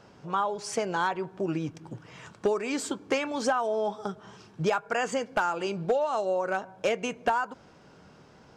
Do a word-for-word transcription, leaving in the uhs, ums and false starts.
ao cenário político. Por isso, temos a honra de apresentá-lo em boa hora, editado